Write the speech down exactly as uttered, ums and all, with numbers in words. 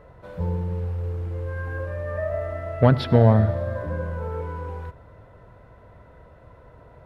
Once more,